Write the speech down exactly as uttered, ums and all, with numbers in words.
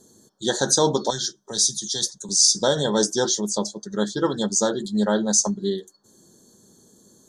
Я хотел бы также попросить участников заседания воздерживаться от фотографирования в зале Генеральной Ассамблеи.